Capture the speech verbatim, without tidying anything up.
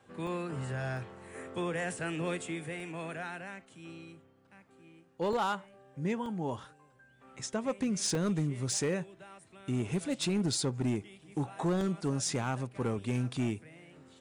Coisa, por essa noite vem morar aqui, aqui. Olá, meu amor. Estava pensando em você e refletindo sobre o quanto ansiava por alguém que